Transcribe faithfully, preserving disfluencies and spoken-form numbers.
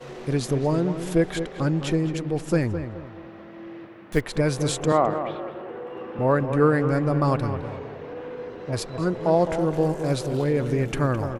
It is the one fixed, unchangeable thing, fixed as the stars, more enduring than the mountain, as unalterable as the way of the eternal.